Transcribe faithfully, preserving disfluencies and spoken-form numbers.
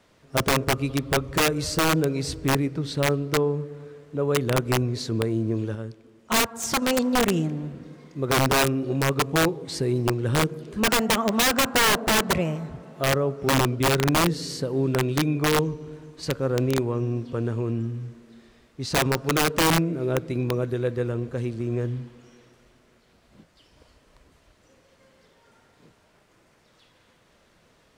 at ang pakikipagkaisa ng Espiritu Santo naway laging sumainyong lahat. At sumainyo rin. Magandang umaga po sa inyong lahat. Magandang umaga po, Padre. Araw po ng Biyernes sa unang linggo sa karaniwang panahon. Isama po natin ang ating mga daladalang kahilingan.